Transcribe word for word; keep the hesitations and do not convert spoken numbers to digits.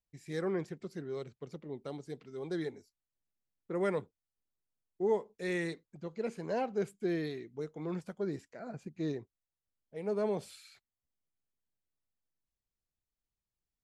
hicieron en ciertos servidores. Por eso preguntamos siempre, ¿de dónde vienes? Pero bueno, Hugo, eh, tengo que ir a cenar, de este, voy a comer unos tacos de discada, así que ahí nos vamos.